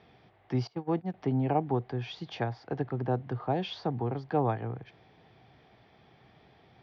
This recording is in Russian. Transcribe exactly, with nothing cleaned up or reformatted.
Ты сегодня ты не работаешь сейчас. Это когда отдыхаешь, с собой разговариваешь.